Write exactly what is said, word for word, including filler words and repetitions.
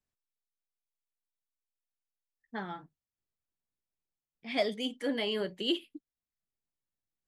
हाँ, हेल्दी तो नहीं होती।